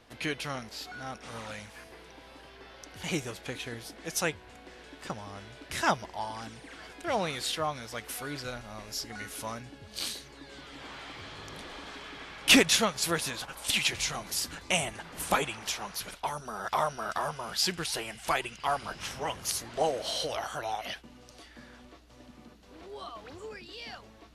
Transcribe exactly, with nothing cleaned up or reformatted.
Good Trunks, not really. I hate those pictures. It's like, come on, come on. They're only as strong as like Frieza. Oh, this is gonna be fun. Kid Trunks versus Future Trunks and Fighting Trunks with armor, armor, armor, Super Saiyan Fighting Armor Trunks. Whoa, who are you?